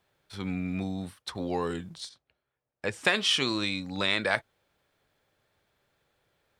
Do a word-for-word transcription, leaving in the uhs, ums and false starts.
to move towards essentially land ac-